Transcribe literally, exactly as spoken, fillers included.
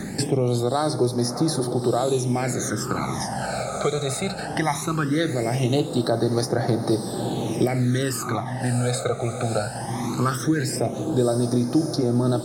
Nuestros rasgos mestizos culturales más ancestrales. Puedo decir que la samba lleva la genética de nuestra gente, la mezcla de nuestra cultura, la fuerza de la negritud que emana